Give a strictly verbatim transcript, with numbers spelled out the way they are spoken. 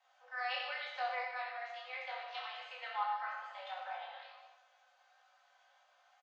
Great, we're just so very proud of our seniors and we can't wait to see them walk across the stage on Friday night.